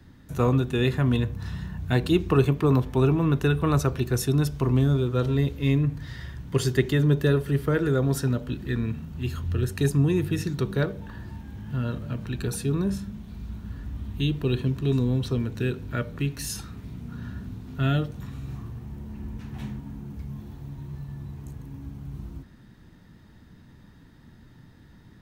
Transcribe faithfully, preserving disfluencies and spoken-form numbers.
hasta dónde te deja. Miren, aquí por ejemplo nos podremos meter con las aplicaciones por medio de darle en, por si te quieres meter al Free Fire, le damos en, en hijo, pero es que es muy difícil tocar a aplicaciones. Y por ejemplo nos vamos a meter a PixArt.